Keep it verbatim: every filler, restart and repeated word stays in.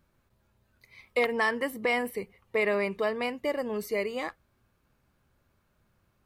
Hernández vence, pero eventualmente renunciaría.